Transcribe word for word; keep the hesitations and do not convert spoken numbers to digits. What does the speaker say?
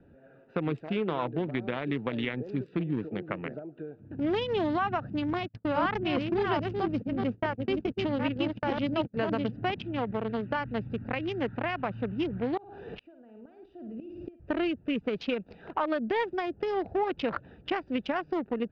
самостійно або в ідеалі в альянсі з союзниками. Нині у лавах німецької армії служать сто вісімдесят тисяч чоловіків та жінок. Для забезпечення обороноздатності країни треба, щоб їх було щонайменше двісті три тисячі. Але де знайти охочих? Час від часу у політичній